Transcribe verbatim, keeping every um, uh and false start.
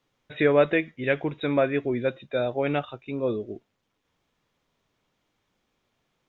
Aplikazio batek irakurtzen badigu idatzita dagoena jakingo dugu.